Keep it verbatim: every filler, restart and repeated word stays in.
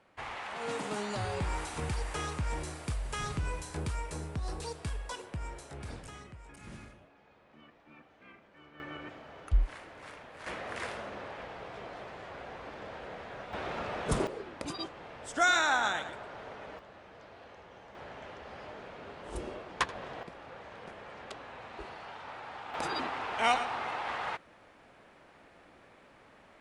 Strike! Out.